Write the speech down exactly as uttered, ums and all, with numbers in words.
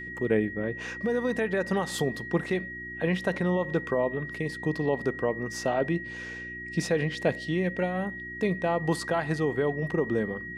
e por aí vai. Mas eu vou entrar direto no assunto, porque a gente tá aqui no Love the Problem. Quem escuta o Love the Problem sabe que se a gente tá aqui é pra tentar buscar resolver algum problema.